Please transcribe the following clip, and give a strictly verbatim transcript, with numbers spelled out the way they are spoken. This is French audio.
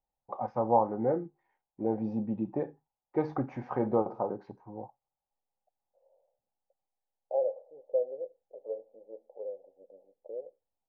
à savoir le même, l'invisibilité, qu'est-ce que tu ferais d'autre avec ce pouvoir? Alors, si jamais je dois utiliser pour l'invisibilité,